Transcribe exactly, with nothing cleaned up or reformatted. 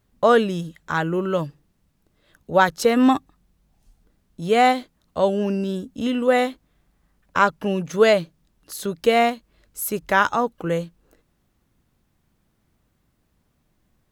oli alolo wacemo ye owuni ilue aklunjue suke sika okle